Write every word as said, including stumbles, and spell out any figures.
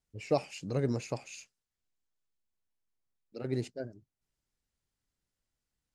ما اشرحش، ده راجل ما اشرحش، ده راجل يشتغل.